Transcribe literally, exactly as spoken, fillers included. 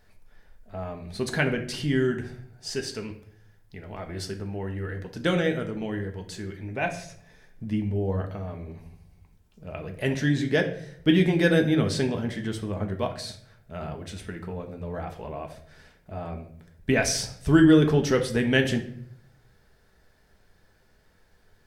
Um, so it's kind of a tiered system. You know, obviously the more you're able to donate or the more you're able to invest, the more um, uh, like entries you get. But you can get a, you know, a single entry just with a hundred bucks, uh, which is pretty cool. And then they'll raffle it off. Um, but yes, three really cool trips. They mentioned